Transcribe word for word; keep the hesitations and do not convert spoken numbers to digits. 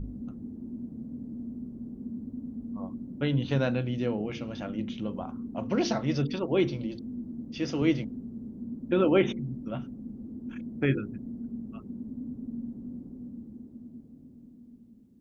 啊，所以你现在能理解我为什么想离职了吧？啊，不是想离职，其实我已经离职，其实我已经，其实我已经离职了。对的，对的。